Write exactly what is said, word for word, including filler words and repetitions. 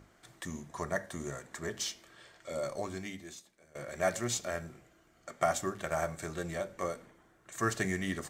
to connect to uh, Twitch. Uh, all you need is uh, an address and a password that I haven't filled in yet, but the first thing you need, of